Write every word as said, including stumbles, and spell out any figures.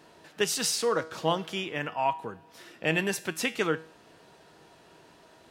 that's just sort of clunky and awkward. And in this particular